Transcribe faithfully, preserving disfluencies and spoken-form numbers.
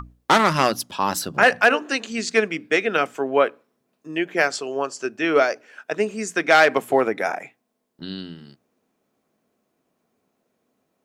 I don't know how it's possible. I, I don't think he's going to be big enough for what Newcastle wants to do. I, I think he's the guy before the guy. Mm.